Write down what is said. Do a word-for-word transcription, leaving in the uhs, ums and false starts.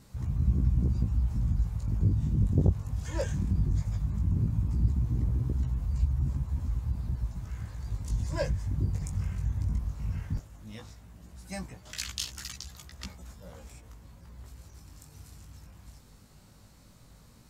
Нет. Стенка. Хорошо.